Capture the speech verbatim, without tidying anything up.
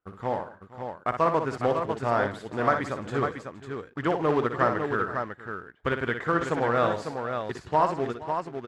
Her car. Her car. I thought about this multiple times, and there might be something to it. Might be something to it. We don't know where the crime occurred. Crime occurred. But if it occurred somewhere else, somewhere else, it's plausible that plausible that